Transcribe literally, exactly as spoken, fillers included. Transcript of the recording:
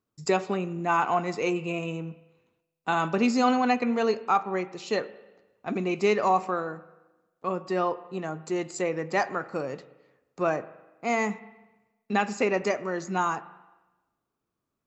definitely not on his A game. Um, but he's the only one that can really operate the ship. I mean, they did offer, oh, Dill, you know, did say that Detmer could, but eh, not to say that Detmer is not